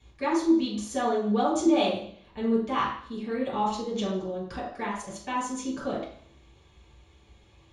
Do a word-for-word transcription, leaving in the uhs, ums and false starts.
Grass will be selling well today." And with that he hurried off to the jungle and cut grass as fast as he could.